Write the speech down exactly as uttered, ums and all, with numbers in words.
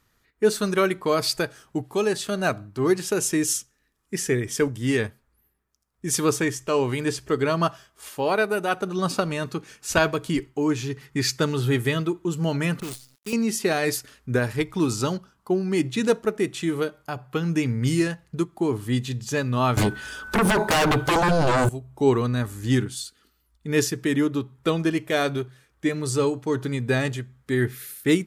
Eu sou Andreoli Costa, o colecionador de sachês, e serei seu guia. E se você está ouvindo esse programa fora da data do lançamento, saiba que hoje estamos vivendo os momentos iniciais da reclusão como medida protetiva à pandemia do covid dezenove, provocado pelo novo coronavírus. E nesse período tão delicado, temos a oportunidade perfeita